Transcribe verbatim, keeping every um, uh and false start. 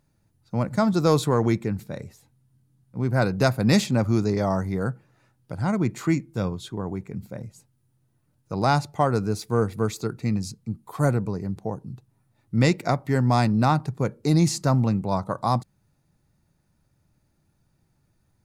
So when it comes to those who are weak in faith, we've had a definition of who they are here, but how do we treat those who are weak in faith? The last part of this verse, verse thirteen, is incredibly important. Make up your mind not to put any stumbling block or obstacle